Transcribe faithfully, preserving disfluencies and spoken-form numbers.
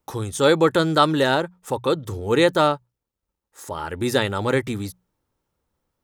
खंयचोय बटन दामल्यार फकत धुंवोर येता. फारबी जायना मरे टिव्ही.